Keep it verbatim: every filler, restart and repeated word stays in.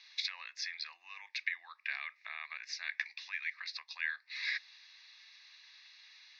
Still, it seems a little to be worked out. Um, it's not completely crystal clear.